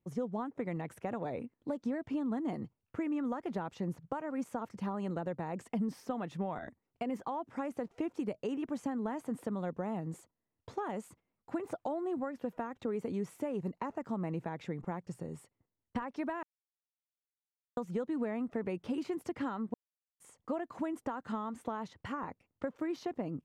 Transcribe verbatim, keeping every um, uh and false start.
you'll want for your next getaway, like European linen, premium luggage options, buttery soft Italian leather bags, and so much more. And is all priced at fifty to eighty percent less than similar brands. Plus, Quince only works with factories that use safe and ethical manufacturing practices. Pack your bags you'll be wearing for vacations to come. Go to quince.com slash pack for free shipping